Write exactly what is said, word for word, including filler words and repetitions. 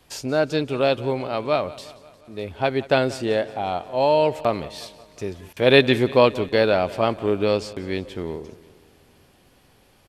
It's nothing to write home about. The inhabitants here are all farmers. It is very difficult to get our farm products even to